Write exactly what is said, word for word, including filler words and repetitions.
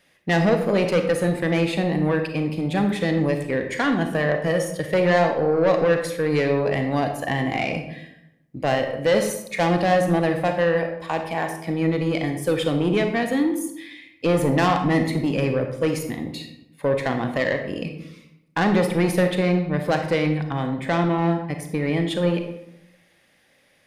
Now, hopefully take this information and work in conjunction with your trauma therapist to figure out what works for you and what's N A. But this Traumatized Motherfucker podcast community and social media presence is not meant to be a replacement for trauma therapy. I'm just researching, reflecting on trauma experientially,